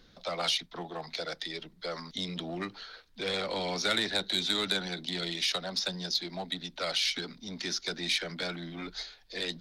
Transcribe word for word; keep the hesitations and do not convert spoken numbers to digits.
adaptálási program keretében indul, de az elérhető zöld energia és a nem szennyező mobilitás intézkedésen belül egy